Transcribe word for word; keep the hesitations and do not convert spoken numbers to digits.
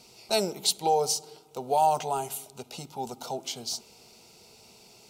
Then explores the wildlife, the people, the cultures.